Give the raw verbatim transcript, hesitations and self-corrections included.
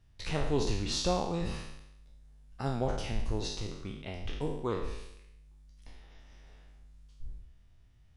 What chemicals did we start with? And what chemicals did we end up with?